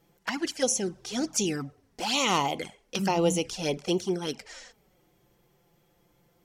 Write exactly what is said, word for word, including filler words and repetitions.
I would feel so guilty or bad if mm-hmm. I was a kid, thinking like,